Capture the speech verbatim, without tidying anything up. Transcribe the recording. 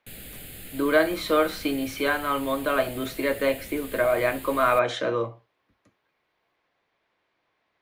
Duran i Sors s'inicià en el món de la indústria tèxtil treballant com a abaixador.